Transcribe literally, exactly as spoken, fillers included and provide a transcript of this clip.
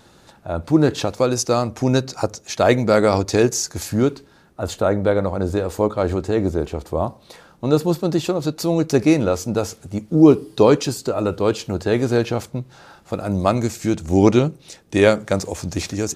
Punet Schatwalistan. Punet hat Steigenberger Hotels geführt, als Steigenberger noch eine sehr erfolgreiche Hotelgesellschaft war. Und das muss man sich schon auf der Zunge zergehen lassen, dass die urdeutscheste aller deutschen Hotelgesellschaften von einem Mann geführt wurde, der ganz offensichtlich als